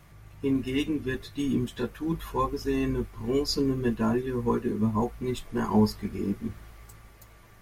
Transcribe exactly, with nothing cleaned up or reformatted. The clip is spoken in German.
Hingegen wird die im Statut vorgesehene bronzene Medaille heute überhaupt nicht mehr ausgegeben.